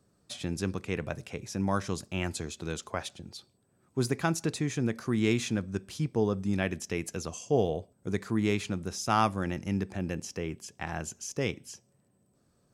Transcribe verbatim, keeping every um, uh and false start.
questions implicated by the case and Marshall's answers to those questions. Was the Constitution the creation of the people of the United States as a whole, or the creation of the sovereign and independent states as states?